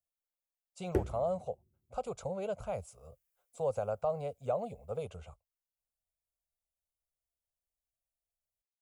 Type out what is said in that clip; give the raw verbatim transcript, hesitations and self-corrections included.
进入长安后，他就成为了太子，坐在了当年杨勇的位置上。